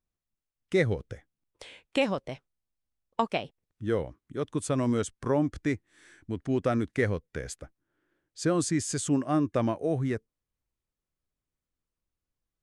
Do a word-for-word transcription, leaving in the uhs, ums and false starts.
Kehote. Kehote. Okei. Okay. Joo, jotkut sanoo myös prompti, mutta puhutaan nyt kehotteesta. Se on siis se sun antama ohje